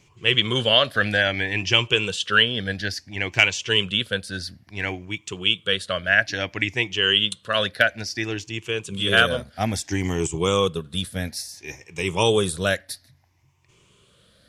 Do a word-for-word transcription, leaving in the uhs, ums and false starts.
maybe move on from them and jump in the stream and just, you know, kind of stream defenses, you know, week to week based on matchup. What do you think, Jerry? You probably cutting the Steelers defense, and do you yeah, have them? I'm a streamer as well. The defense, they've always lacked